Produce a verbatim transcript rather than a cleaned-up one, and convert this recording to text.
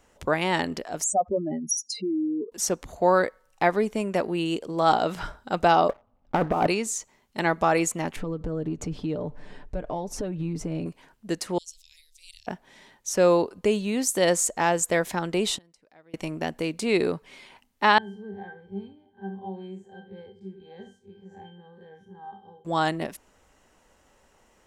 brand of supplements to support everything that we love about our bodies and our body's natural ability to heal, but also using the tools of Ayurveda. So they use this as their foundation to everything that they do. As with everything, I'm always a bit dubious because I know there's not a one